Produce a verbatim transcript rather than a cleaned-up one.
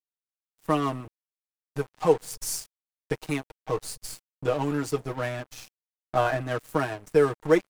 from the hosts, the camp hosts, the owners of the ranch uh, and their friends. They were great